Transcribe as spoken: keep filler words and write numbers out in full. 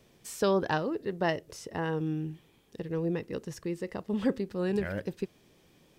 sold out, but um, I don't know, we might be able to squeeze a couple more people in if, right. if people